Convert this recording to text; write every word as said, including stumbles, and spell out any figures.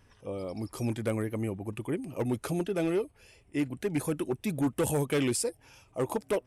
মুখ্যমন্ত্ৰী ডাঙৰীয়াক আমি অৱগত কৰিম আৰু মুখ্যমন্ত্ৰী ডাঙৰীয়াও এই গোটেই বিষয়টো অতি গুৰুত্ব সহকাৰে লৈছে আৰু খুব